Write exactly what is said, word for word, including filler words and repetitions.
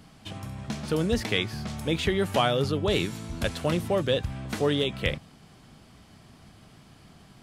So in this case, make sure your file is a WAV at twenty-four bit forty-eight K.